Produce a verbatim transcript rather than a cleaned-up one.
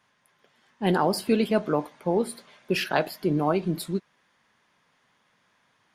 Ein ausführlicher Blogpost beschreibt die neu hinzugefügten